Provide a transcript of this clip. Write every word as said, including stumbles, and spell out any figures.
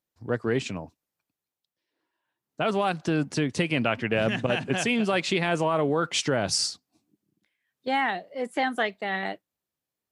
recreational. That was a lot to, to take in, Doctor Deb, but it seems like she has a lot of work stress. Yeah, it sounds like that.